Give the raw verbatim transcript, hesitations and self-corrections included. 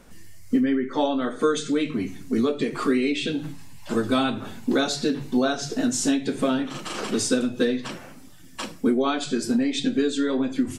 You may recall in our first week, we, we looked at creation, where God rested, blessed, and sanctified the seventh day. We watched as the nation of Israel went through